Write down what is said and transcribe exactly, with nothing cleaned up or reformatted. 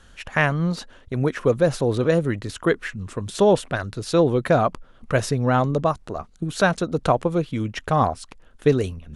hands, in which were vessels of every description, from saucepan to silver cup, pressing round the butler, who sat at the top of a huge cask, filling and